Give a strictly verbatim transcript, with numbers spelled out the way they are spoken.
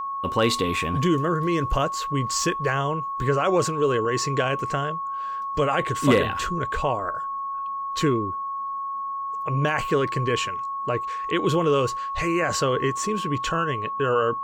the PlayStation. Dude, remember me and Putz? We'd sit down, because I wasn't really a racing guy at the time, but I could fucking yeah. tune a car to immaculate condition. Like, it was one of those, hey, yeah, so it seems to be turning, or